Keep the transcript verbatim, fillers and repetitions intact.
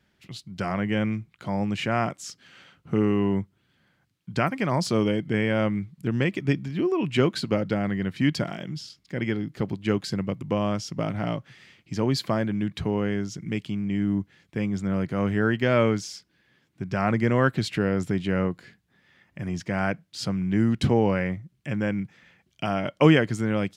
just Donegan calling the shots. Who Donegan also they they um they're making they, they do little jokes about Donegan a few times. Got to get a couple jokes in about the boss, about how he's always finding new toys and making new things, and they're like, oh, here he goes, the Donegan Orchestra, as they joke, and he's got some new toy, and then uh, oh yeah, because then they're like,